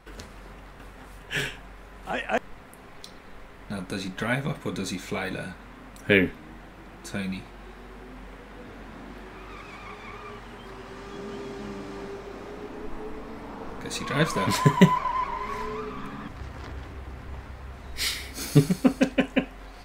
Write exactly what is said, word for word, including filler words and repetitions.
I, I... Now, does he drive up or does he fly there? Who? Tony. Guess he drives there.